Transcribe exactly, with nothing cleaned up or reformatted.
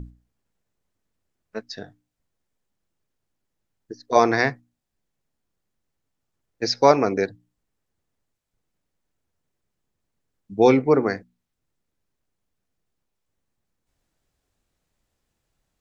अच्छा। इस्कॉन है। इस्कॉन मंदिर। बोलपुर में।